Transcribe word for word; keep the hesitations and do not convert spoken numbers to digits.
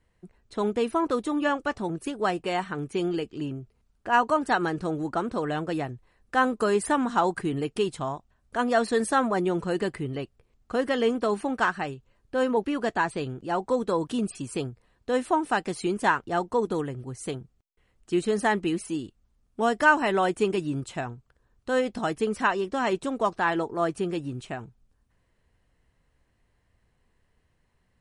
從地方到中央不同職位嘅行政歷練，教江澤民同胡錦濤兩個人更具深厚權力基礎，更有信心運用佢嘅權力。佢嘅領導風格係對目標嘅達成有高度堅持性，對方法嘅選擇有高度靈活性。趙春山表示，外交係內政嘅延長，對台政策亦都係中國大陸內政嘅延長。